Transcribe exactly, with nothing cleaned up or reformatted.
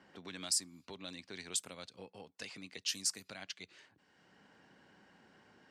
Tu budeme asi podľa niektorých rozprávať o, o technike čínskej práčky.